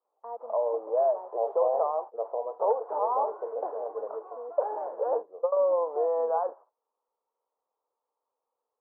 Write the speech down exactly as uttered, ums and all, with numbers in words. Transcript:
Oh yes, it's Showtime. La formación de la